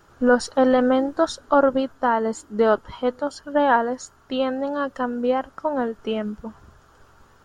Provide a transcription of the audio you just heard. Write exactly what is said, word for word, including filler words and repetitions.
Los elementos orbitales de objetos reales tienden a cambiar con el tiempo.